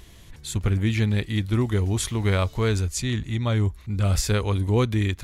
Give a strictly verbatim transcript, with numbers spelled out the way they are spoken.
su predviđene i druge usluge, a koje za cilj imaju da se odgodi